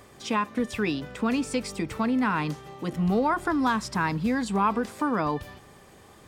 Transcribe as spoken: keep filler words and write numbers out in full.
chapter three, twenty-six through twenty-nine. With more from last time, here's Robert Furrow.